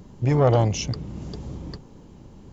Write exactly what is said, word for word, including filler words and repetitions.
била раньше.